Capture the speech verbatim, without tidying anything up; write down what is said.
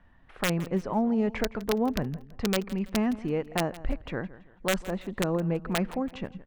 frame is only a trick of the woman to make me fancy it a picture, lest I should go and make my fortune.